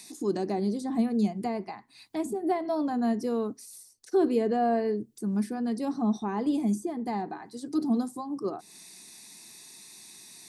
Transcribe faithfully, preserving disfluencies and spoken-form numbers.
腐的感觉，就是很有年代感。但现在弄的呢，就特别的怎么说呢，就很华丽、很现代吧，就是不同的风格。